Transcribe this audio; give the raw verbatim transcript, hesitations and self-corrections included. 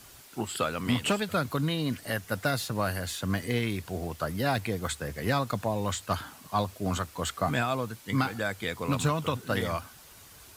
plussaa ja miinusta. Mutta sovitaanko niin, että tässä vaiheessa me ei puhuta jääkiekosta eikä jalkapallosta alkuunsa, koska... Me aloitettiin mä, jääkiekolla. No se on totta, niin. Joo.